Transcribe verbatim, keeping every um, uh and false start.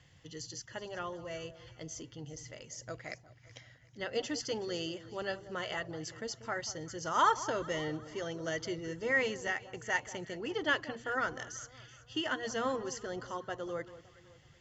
Just, just cutting it all away and seeking his face. Okay. Now, interestingly, one of my admins, Chris Parsons, has also been feeling led to do the very exact, exact same thing. We did not confer on this. He, on his own, was feeling called by the Lord